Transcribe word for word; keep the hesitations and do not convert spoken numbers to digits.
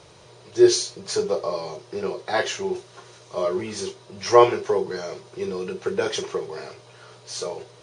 just to the uh, you know actual uh, Reese's drumming program, you know, the production program. So